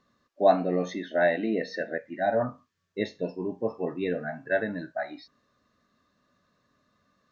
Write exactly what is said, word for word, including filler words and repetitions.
Cuando los israelíes se retiraron, estos grupos volvieron a entrar en el país.